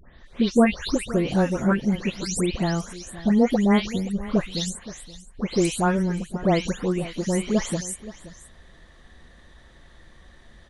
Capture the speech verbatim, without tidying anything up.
He went quickly over uninteresting details, and never nagged me with questions to see if I remembered the day before yesterday's lesson.